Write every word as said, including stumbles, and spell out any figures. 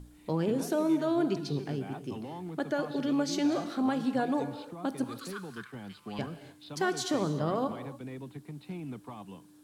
おえんさんどんりちんあいびてまたうるま市の浜比嘉の松本さんやチャーチションだ